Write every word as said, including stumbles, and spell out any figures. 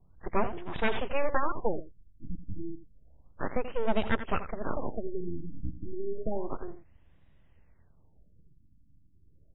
Okay? So she do the whole thing. I think she was an abstract of the whole thing.